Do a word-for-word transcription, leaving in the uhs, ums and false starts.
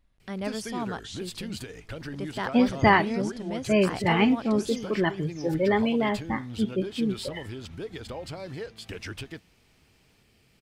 I never saw much shooting. Esatto, questa entonces por la presión de la melaza y se filtra.